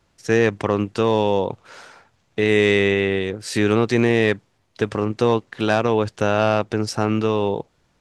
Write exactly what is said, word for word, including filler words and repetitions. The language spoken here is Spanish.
Este, de pronto, eh, si uno no tiene de pronto claro o está pensando